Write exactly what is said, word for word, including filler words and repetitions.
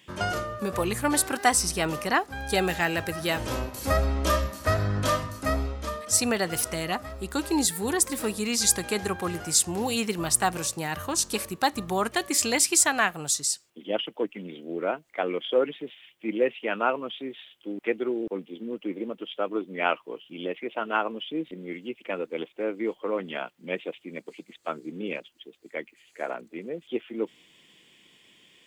Με πολύχρωμες προτάσεις για μικρά και μεγάλα παιδιά. Σήμερα Δευτέρα, η κόκκινη σβούρα στριφογυρίζει στο Κέντρο Πολιτισμού Ίδρυμα Σταύρος Νιάρχος και χτυπά την πόρτα της Λέσχης Ανάγνωσης. Γεια σου κόκκινη σβούρα, καλώς όρισες στη Λέσχη Ανάγνωσης του Κέντρου Πολιτισμού του Ιδρύματος Σταύρος Νιάρχος. Οι Λέσχες Ανάγνωσης δημιουργήθηκαν τα τελευταία δύο χρόνια μέσα στην εποχή της πανδημίας, ουσιαστικά και στις καραντίνες, και φιλοξενούν